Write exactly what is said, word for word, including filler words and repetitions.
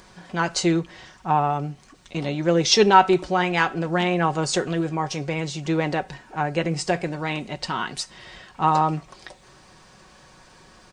not to, um, you know, you really should not be playing out in the rain, although certainly with marching bands you do end up uh, getting stuck in the rain at times. Um,